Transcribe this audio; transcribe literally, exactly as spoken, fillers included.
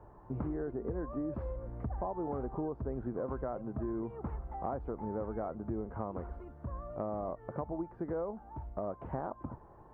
Here to introduce probably one of the coolest things we've ever gotten to do, I certainly have ever gotten to do in comics. Uh, a couple weeks ago, uh, Cap